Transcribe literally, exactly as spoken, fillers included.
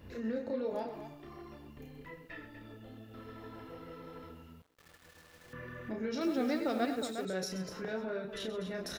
le colorant. Donc le jaune, j'en mets pas mal parce que bah, c'est une couleur euh, qui revient